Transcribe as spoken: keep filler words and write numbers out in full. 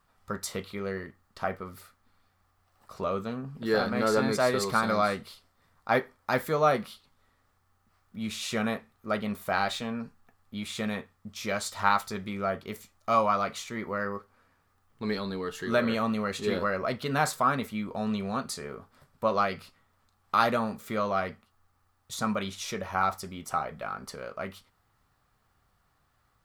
particular type of clothing. If yeah, that makes no, sense. That makes I just kind of like, I I feel like you shouldn't, like in fashion, you shouldn't just have to be like, if, oh, I like streetwear. Let me only wear streetwear. Let me only wear streetwear. Yeah. Like, and that's fine if you only want to. But, like, I don't feel like somebody should have to be tied down to it. Like,